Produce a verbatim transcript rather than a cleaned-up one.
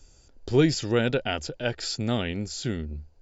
Place red at x nine soon.